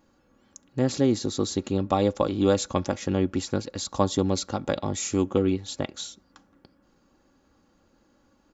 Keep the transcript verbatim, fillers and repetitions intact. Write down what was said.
Nestle is also seeking a buyer for its U S confectionery business as consumers cut back on sugary snacks